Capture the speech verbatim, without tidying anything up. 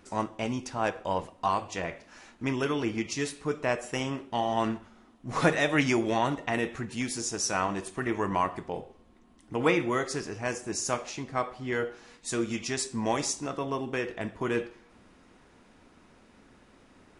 on any type of object. I mean, literally, you just put that thing on whatever you want and it produces a sound. It's pretty remarkable. The way it works is it has this suction cup here, so you just moisten it a little bit and put it